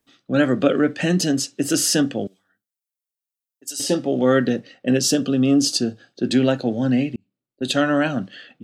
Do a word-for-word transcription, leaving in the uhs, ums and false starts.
whatever. But repentance, it's a simple word. It's a simple word, and it simply means to, to do like a one eighty, to turn around.